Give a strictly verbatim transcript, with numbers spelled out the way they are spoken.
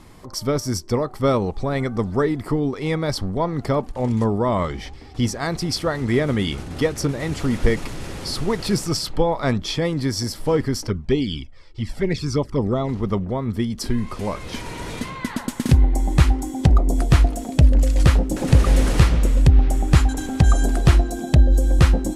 versus Drukvel, playing at the Raid Call E M S one Cup on Mirage. He's anti-strang the enemy, gets an entry pick, switches the spot and changes his focus to B. He finishes off the round with a one v two clutch.